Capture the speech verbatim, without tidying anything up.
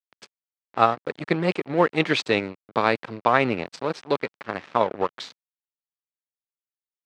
Uh, but you can make it more interesting by combining it. So let's look at kind of how it works.